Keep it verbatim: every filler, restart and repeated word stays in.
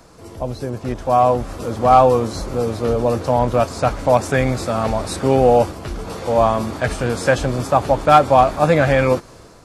Obviously with year twelve as well, there was, there was a lot of times where I had to sacrifice things um, like school or, or um, extra sessions and stuff like that, but I think I handled it